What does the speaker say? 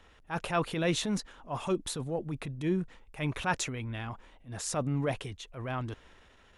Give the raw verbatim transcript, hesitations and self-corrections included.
Our calculations, our hopes of what we could do, came clattering now in a sudden wreckage around us.